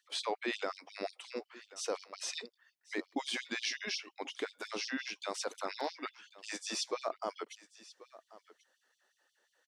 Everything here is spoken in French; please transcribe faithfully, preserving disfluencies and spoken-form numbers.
absorber, il a un bon menton, ça va passer. Mais aux yeux des juges, en tout cas d'un juge d'un certain angle, ils se disent pas un peu plus.